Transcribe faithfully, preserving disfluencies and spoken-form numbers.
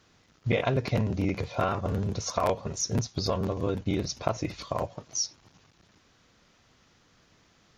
Wir alle kennen die Gefahren des Rauchens, insbesondere die des Passivrauchens.